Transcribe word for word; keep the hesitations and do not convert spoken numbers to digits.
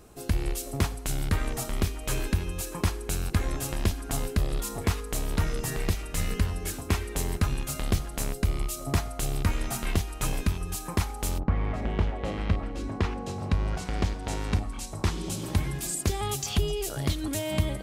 Stacked heel in red.